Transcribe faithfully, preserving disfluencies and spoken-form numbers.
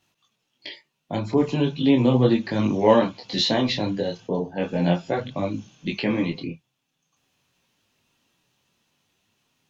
Unfortunately, nobody can warrant the sanction that will have an effect on the community.